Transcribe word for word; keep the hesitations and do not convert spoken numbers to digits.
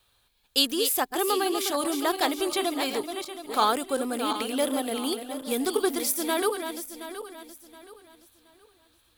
ఇది సక్రమమైన షోరూంలా కనిపించడం లేదు. కారు కొనమని డీలర్ మనల్ని ఎందుకు బెదిరిస్తున్నాడు?